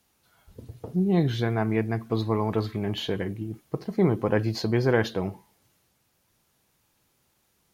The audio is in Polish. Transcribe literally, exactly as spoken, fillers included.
Niechże nam jednak pozwolą rozwinąć szeregi, potrafimy poradzić sobie z resztą